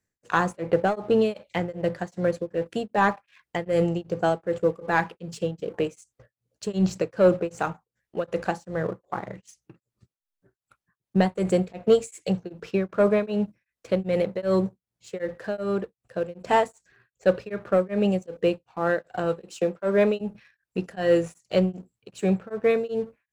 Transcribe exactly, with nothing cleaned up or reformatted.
as they're developing it, and then the customers will give feedback, and then the developers will go back and change it based, change the code based off what the customer requires. Methods and techniques include peer programming, ten-minute build, shared code, code and tests. So peer programming is a big part of extreme programming, because in extreme programming,